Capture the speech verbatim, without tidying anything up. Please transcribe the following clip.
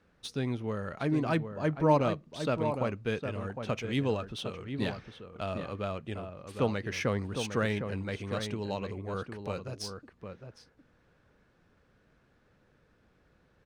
things where I mean I I brought up Seven quite a bit in our Touch of Evil episode, yeah, uh, yeah. about you know uh, about, filmmakers you know, showing restraint showing and making us do a lot of the work, but that's.